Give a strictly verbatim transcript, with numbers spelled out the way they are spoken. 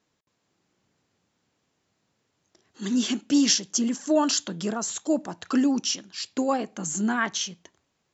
мне пишет телефон что гироскоп отключен что это значит